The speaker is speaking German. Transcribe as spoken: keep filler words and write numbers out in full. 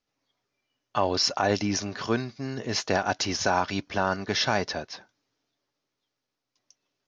Aus all diesen Gründen ist der Ahtisaari-Plan gescheitert.